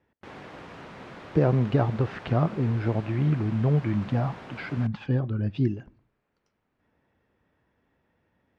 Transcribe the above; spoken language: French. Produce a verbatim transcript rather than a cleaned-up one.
Perngardovka est aujourd'hui le nom d'une gare de chemin de fer de la ville.